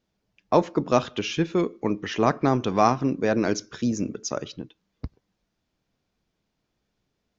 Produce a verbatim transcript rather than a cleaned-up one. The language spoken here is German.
Aufgebrachte Schiffe und beschlagnahmte Waren werden als Prisen bezeichnet.